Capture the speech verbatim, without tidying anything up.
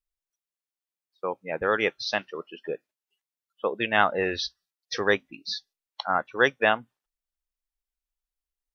So yeah, they're already at the center, which is good. So what we'll do now is to rig these. Uh, to rig them,